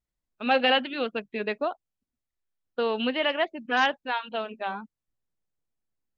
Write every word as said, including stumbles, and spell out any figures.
मैं गलत भी हो सकती हूँ देखो। तो मुझे लग रहा है सिद्धार्थ नाम था उनका।